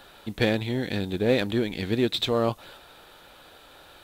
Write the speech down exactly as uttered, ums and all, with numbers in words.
Pan here, and today I'm doing a video tutorial